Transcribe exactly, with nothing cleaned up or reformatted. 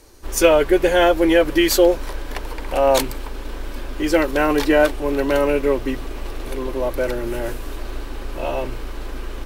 It's uh, good to have when you have a diesel. Um, these aren't mounted yet. When they're mounted, it'll be it'll look a lot better in there. Um,